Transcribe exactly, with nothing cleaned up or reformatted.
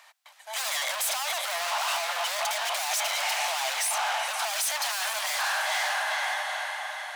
Then install the door while holding it and the gasket into place. Replace the tongue and then